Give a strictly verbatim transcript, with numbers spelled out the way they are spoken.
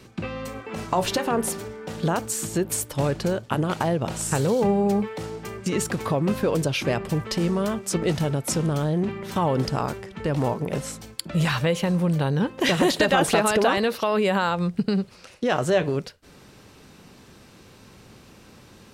Auf Stefans Platz sitzt heute Anna Albers. Hallo! Sie ist gekommen für unser Schwerpunktthema zum Internationalen Frauentag, der morgen ist. Ja, welch ein Wunder, ne? Da hat Stefan Dass Platz wir heute gemacht. Eine Frau hier haben. Ja, sehr gut.